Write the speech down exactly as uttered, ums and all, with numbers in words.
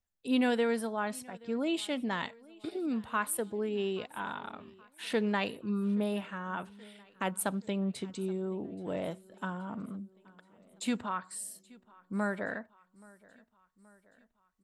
you know, there was a lot of speculation that possibly um, Suge Knight may have had something to do with um, Tupac's murder.